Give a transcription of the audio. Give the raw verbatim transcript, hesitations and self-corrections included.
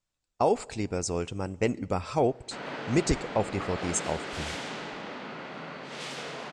Aufkleber sollte man, wenn überhaupt, mittig auf D V Ds aufbringen.